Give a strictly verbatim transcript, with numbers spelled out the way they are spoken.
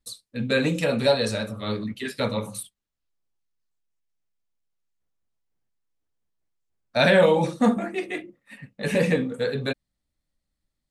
البلالين كانت غاليه ساعتها، فالكيس كانت ارخص. ايوه. البلالين